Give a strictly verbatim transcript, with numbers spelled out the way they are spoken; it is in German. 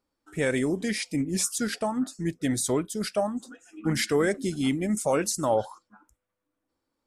periodisch den Ist-Zustand mit dem Soll-Zustand und steuert gegebenenfalls nach.